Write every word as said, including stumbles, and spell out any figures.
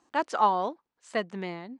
"That's all," said the man.